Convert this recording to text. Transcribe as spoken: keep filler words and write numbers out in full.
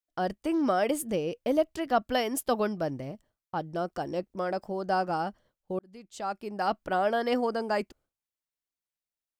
Earthing ಮಾಡಿಸ್ದೇ electric appliances ತಗೊಂಡ್ಬಂದೆ, ಅದ್ನ connect ಮಾಡಕ್ ಹೋದಾಗ ಹೊಡ್ದಿದ್ ಶಾಕಿಂದ ಪ್ರಾಣನೇ ಹೋದಂಗಾಯ್ತು.